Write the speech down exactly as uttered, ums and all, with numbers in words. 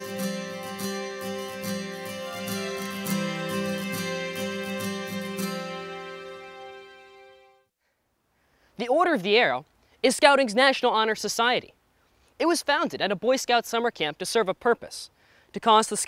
The Order of the Arrow is Scouting's National Honor Society. It was founded at a Boy Scout summer camp to serve a purpose, to cause the